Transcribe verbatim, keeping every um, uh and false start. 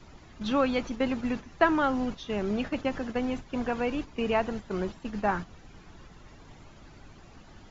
Джой, я тебя люблю, ты самая лучшая. Мне хотя когда не с кем говорить, ты рядом со мной всегда.